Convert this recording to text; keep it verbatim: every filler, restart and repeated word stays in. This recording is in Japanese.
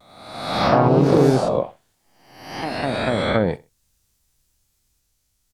あ、本当ですか。はい。